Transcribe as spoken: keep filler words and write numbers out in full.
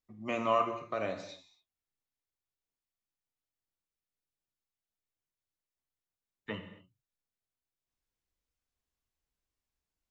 menor do que parece. Sim.